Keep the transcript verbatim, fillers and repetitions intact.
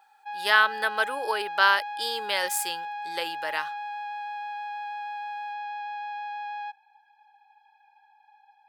ꯌꯥꯝꯅ ꯃꯔꯨꯑꯣꯏꯕ ꯏꯃꯦꯜꯁꯤꯡ ꯂꯩꯕꯔꯥ?